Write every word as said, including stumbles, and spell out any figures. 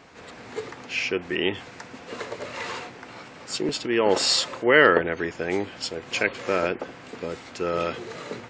should be. It seems to be all square and everything, so I've checked that, but uh,